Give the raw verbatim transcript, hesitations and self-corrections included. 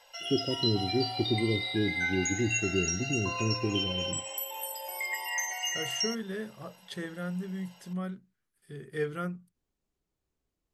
İşte tatmin edici, sıkıcı besleyici gibi hissediyorum. Bilmiyorum, sana şöyle geldi. Ya şöyle, a- çevrende büyük ihtimal e, evren